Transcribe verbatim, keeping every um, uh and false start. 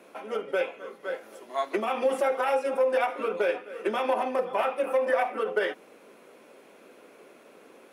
Ahlul Bayt. Imam Musa Kazim from the Ahlul Bayt. Imam Muhammad Baqir from the Ahlul Bayt.